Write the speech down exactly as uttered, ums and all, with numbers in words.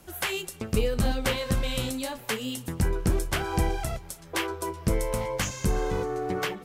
Feel the rhythm in your feet.